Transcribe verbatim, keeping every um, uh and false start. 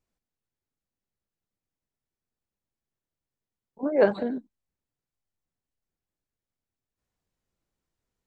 Uy, o sea,